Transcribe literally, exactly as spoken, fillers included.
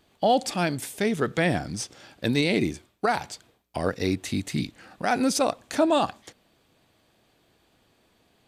all-time favorite bands in the eighties. Ratt, R A T T. Ratt in the Cellar, come on.